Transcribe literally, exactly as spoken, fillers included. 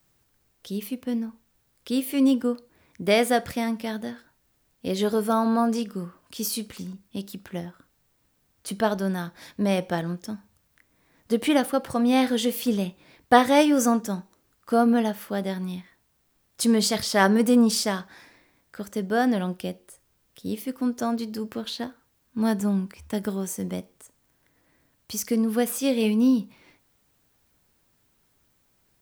Qui fut penaud, qui fut nigaud, dès après un quart d'heure, et je revins en mendigo, qui supplie et qui pleure. Tu pardonnas, mais pas longtemps. Depuis la fois première, je filais, pareil aux entends, comme la fois dernière. Tu me cherchas, me dénichas, courte et bonne l'enquête. Qui fut content du doux pour chat? Moi donc, ta grosse bête. Puisque nous voici réunis,